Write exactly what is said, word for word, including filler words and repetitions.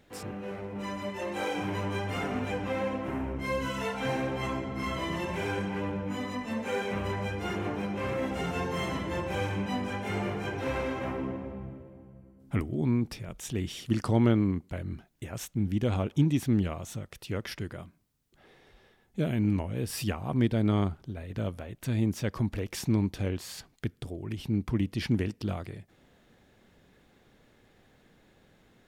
Hallo und herzlich willkommen beim ersten Widerhall in diesem Jahr, sagt Jörg Stöger. Ja, ein neues Jahr mit einer leider weiterhin sehr komplexen und teils bedrohlichen politischen Weltlage.